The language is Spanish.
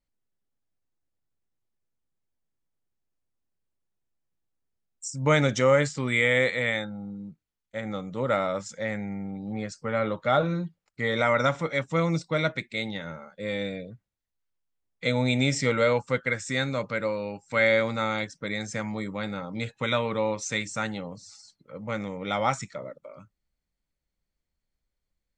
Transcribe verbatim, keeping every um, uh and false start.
Bueno, yo estudié en, en Honduras, en mi escuela local, que la verdad fue, eh, fue una escuela pequeña. Eh, en un inicio, luego fue creciendo, pero fue una experiencia muy buena. Mi escuela duró seis años, eh, bueno, la básica, ¿verdad?